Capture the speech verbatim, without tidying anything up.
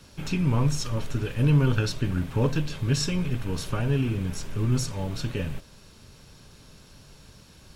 Eighteen months after the animal has been reported missing, it was finally in its owner's arms again.